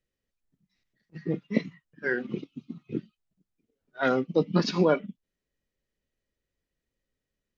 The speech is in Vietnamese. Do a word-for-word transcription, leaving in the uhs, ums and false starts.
Ừ. Ờ, nói chung là